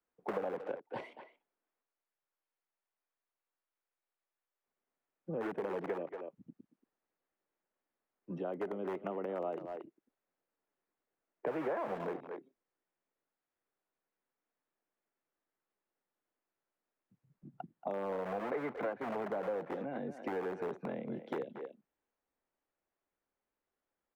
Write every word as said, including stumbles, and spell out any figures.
को बड़ा लगता है। ये थोड़ा बच गया, जाके तुम्हें देखना पड़ेगा भाई। कभी गया मुंबई? मुंबई की ट्रैफिक बहुत ज्यादा होती है ना, इसकी वजह से उसने किया।